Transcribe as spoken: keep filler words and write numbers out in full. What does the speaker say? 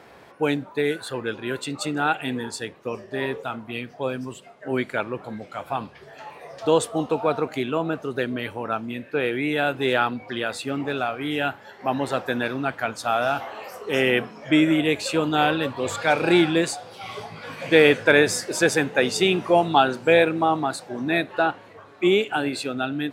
puente sobre el río Chinchiná. En el sector D también podemos ubicarlo como Cafam. dos punto cuatro kilómetros de mejoramiento de vía, de ampliación de la vía. Vamos a tener una calzada eh, bidireccional en dos carriles de tres sesenta y cinco, más berma, más cuneta, y adicionalmente